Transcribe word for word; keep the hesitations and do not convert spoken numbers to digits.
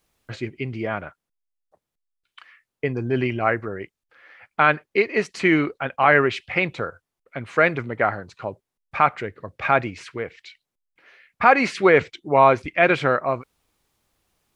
University of Indiana in the Lilly Library. And it is to an Irish painter and friend of McGahern's called Patrick or Paddy Swift. Paddy Swift was the editor of